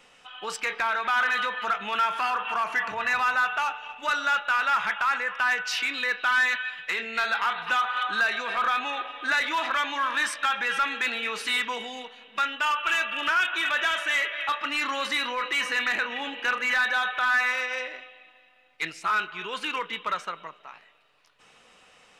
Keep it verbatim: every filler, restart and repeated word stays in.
उसके कारोबार में जो मुनाफा और प्रॉफिट होने वाला था वो अल्लाह ताला हटा लेता है, छीन लेता है। इन्नल अब्दा लयुहरमु लयुहरमुर रिज़्क़ बिज़ंबिन युसीबुहु, बंदा अपने गुनाह की वजह से अपनी रोजी रोटी से महरूम कर दिया जाता है। इंसान की रोजी रोटी पर असर पड़ता है।